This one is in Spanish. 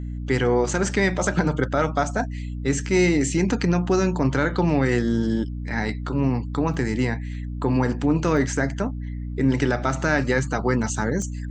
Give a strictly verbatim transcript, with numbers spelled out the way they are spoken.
Pero ¿sabes qué me pasa cuando preparo pasta? Es que siento que no puedo encontrar como el, ay, ¿cómo, cómo te diría? Como el punto exacto en el que la pasta ya está buena, ¿sabes?